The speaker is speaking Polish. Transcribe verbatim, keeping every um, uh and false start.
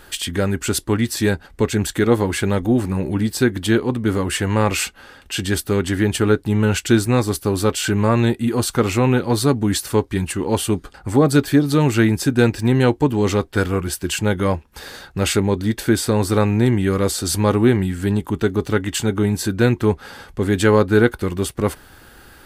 ścigany przez policję, po czym skierował się na główną ulicę, gdzie odbywał się marsz. trzydziestodziewięcioletni mężczyzna został zatrzymany i oskarżony o zabójstwo pięciu osób. Władze twierdzą, że incydent nie miał podłoża terrorystycznego. Nasze modlitwy są z rannymi oraz zmarłymi w wyniku tego tragicznego incydentu, powiedziała dyrektor do spraw